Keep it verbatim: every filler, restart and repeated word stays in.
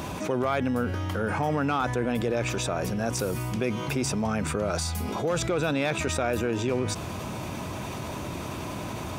If we're riding them or, or home or not, they're going to get exercise, and that's a big peace of mind for us. The horse goes on the exerciser, as you'll